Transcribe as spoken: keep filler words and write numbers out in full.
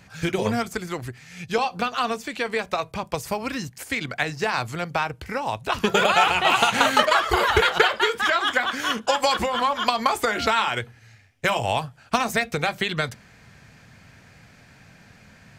Hur då? Hon höll sig lite långt. Ja, bland annat fick jag veta att pappas favoritfilm är Djävulen bär Prada. Och vad på mamma, mamma säger så här: ja, han har sett den där filmen